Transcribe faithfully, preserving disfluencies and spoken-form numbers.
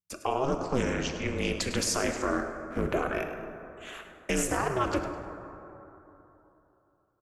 It's all the clues you need to decipher whodunit. Is that not the